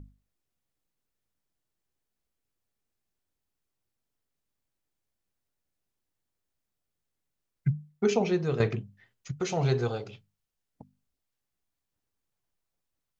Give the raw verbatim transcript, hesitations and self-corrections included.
Tu peux changer de règle. Tu peux changer de règle.